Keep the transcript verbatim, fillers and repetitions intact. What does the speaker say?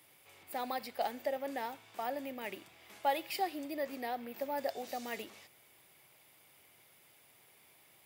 ಸಾಮಾಜಿಕ ಅಂತರವನ್ನು ಪಾಲನೆ ಮಾಡಿ. ಪರೀಕ್ಷಾ ಹಿಂದಿನ ದಿನ ಮಿತವಾದ ಊಟ ಮಾಡಿ.